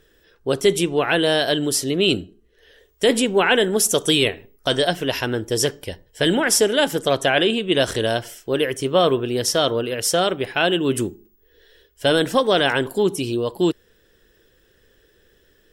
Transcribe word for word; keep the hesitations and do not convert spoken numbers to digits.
وتجب على المسلمين، تجب على المستطيع، قد أفلح من تزكى. فالمعسر لا فطرة عليه بلا خلاف، والاعتبار باليسار والإعسار بحال الوجوب. فمن فضل عن قوته وقوت